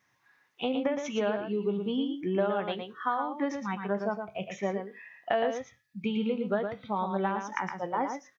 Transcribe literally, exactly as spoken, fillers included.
In this year, you will be learning how this Microsoft Excel is dealing with formulas as well as